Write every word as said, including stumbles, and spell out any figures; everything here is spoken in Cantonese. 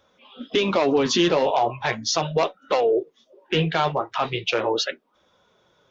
邊個會知道昂坪深屈道邊間雲吞麵最好食